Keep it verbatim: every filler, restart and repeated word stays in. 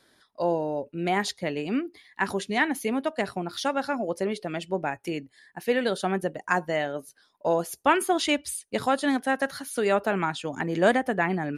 או מאה שקלים, אנחנו שנייה נשים אותו כי אנחנו נחשוב איך אנחנו רוצים להשתמש בו בעתיד, אפילו לרשום את זה ב-others, או sponsorships, יכול להיות שאני רוצה לתת חסויות על משהו, אני לא יודעת עדיין על